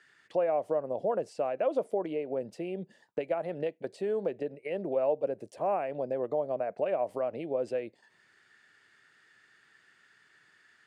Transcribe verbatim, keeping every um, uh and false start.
playoff run on the Hornets side. That was a forty-eight win team. They got him Nick Batum. It didn't end well, but at the time when they were going on that playoff run, he was a